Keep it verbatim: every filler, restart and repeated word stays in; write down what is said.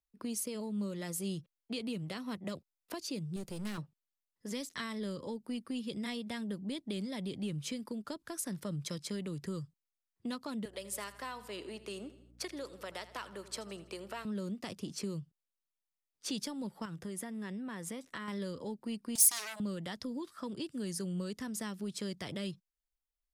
quy xê o em là gì, địa điểm đã hoạt động, phát triển như thế nào. Z A L O Q Q hiện nay đang được biết đến là địa điểm chuyên cung cấp các sản phẩm trò chơi đổi thưởng. Nó còn được đánh giá cao về uy tín, chất lượng và đã tạo được cho mình tiếng vang lớn tại thị trường. Chỉ trong một khoảng thời gian ngắn mà Z A L O Q Q đã thu hút không ít người dùng mới tham gia vui chơi tại đây.